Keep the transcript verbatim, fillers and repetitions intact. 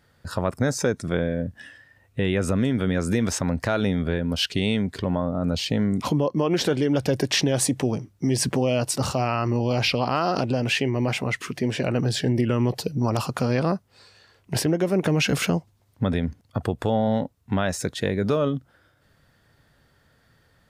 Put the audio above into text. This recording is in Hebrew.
חברת כנסת ויזמים ומייסדים וסמנכלים ומשקיעים, כלומר אנשים... אנחנו מאוד משתדלים לתת את שני הסיפורים, מסיפורי ההצלחה מעוררי השראה, עד לאנשים ממש ממש פשוטים שהיה להם איזשהם דילמות במהלך הקריירה. מנסים לגוון כמה שאפשר. מדהים. אפרופו מה העסק שיהיה גדול,